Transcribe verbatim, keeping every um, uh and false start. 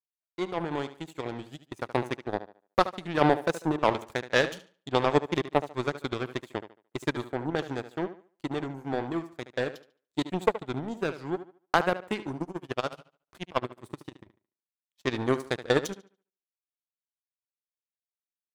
énormément écrit sur la musique et certains de ses courants. Particulièrement fasciné par le straight edge, il en a repris les principaux axes de réflexion. Et c'est de son imagination qu'est né le mouvement néo-straight edge, qui est une sorte de mise à jour adaptée aux nouveaux virages pris par notre société. Chez les néo-straight edge,